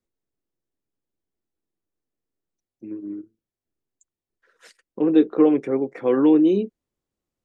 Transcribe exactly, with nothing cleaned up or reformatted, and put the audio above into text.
음. 어 근데 그러면 결국 결론이